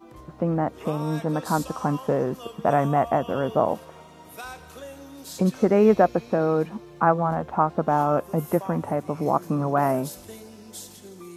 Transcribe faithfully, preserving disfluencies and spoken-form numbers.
that change and the consequences that I met as a result. In today's episode, I want to talk about a different type of walking away.